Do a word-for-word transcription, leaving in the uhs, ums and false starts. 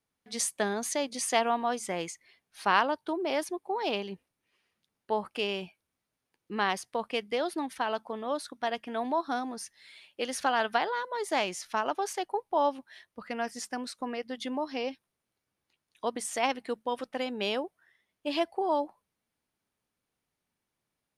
distância e disseram a Moisés: "Fala tu mesmo com ele, porque mas porque Deus não fala conosco para que não morramos". Eles falaram: "Vai lá Moisés, fala você com o povo, porque nós estamos com medo de morrer". Observe que o povo tremeu e recuou.